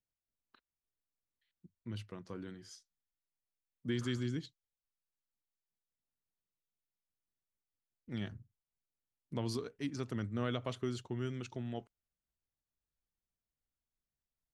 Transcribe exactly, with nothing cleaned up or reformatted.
Mas pronto, olha nisso. Diz, diz, diz, diz. É. Novos- exatamente, não é olhar para as coisas com medo, mas como uma